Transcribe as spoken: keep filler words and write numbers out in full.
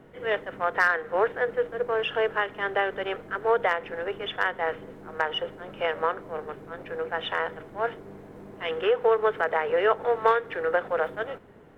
به ارتفاعات انفورس انتظار بارش‌های پراکنده رو داریم، اما در جنوب کشور در سیستان، بلوچستان، کرمان، هرمزگان، جنوب و شرق فارس، تنگه هرمز و دریای عمان، جنوب خراسان